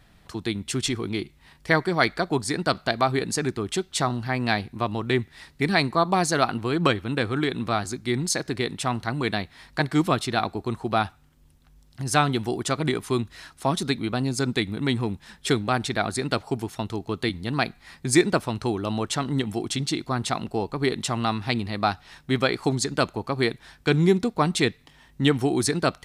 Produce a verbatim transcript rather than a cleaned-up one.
Thủ tỉnh chủ trì hội nghị. Theo kế hoạch, các cuộc diễn tập tại ba huyện sẽ được tổ chức trong hai ngày và một đêm, tiến hành qua ba giai đoạn với bảy vấn đề huấn luyện và dự kiến sẽ thực hiện trong tháng mười này, căn cứ vào chỉ đạo của quân khu ba. Giao nhiệm vụ cho các địa phương, Phó Chủ tịch Ủy ban nhân dân tỉnh Nguyễn Minh Hùng, trưởng ban chỉ đạo diễn tập khu vực phòng thủ của tỉnh nhấn mạnh, diễn tập phòng thủ là một trong những nhiệm vụ chính trị quan trọng của các huyện trong năm hai nghìn không trăm hai mươi ba. Vì vậy, khung diễn tập của các huyện cần nghiêm túc quán triệt nhiệm vụ diễn tập